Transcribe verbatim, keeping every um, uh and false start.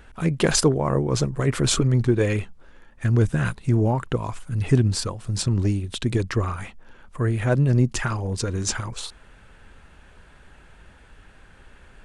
I guess the water wasn't right for swimming today." And with that he walked off and hid himself in some leaves to get dry, for he hadn't any towels at his house.